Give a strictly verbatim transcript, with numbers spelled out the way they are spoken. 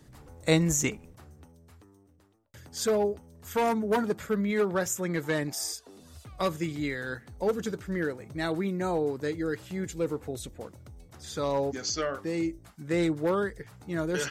N Z. So, from one of the premier wrestling events of the year over to the Premier League. Now, we know that you're a huge Liverpool supporter. So, yes, sir. They they were, you know, there's